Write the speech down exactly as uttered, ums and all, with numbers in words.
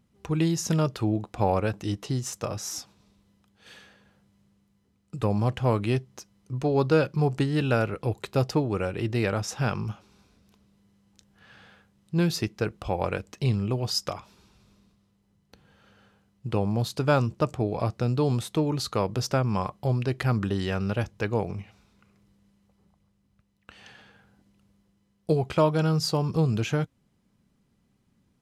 Poliserna tog paret i tisdags. De har tagit både mobiler och datorer i deras hem. Nu sitter paret inlåsta. De måste vänta på att en domstol ska bestämma om det kan bli en rättegång. Åklagaren som undersöker